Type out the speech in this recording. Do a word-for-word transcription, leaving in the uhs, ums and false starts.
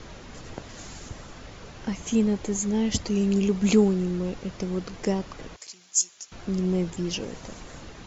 Афина, ты знаешь, что я не люблю аниме. Это вот гадко, кредит. Ненавижу это.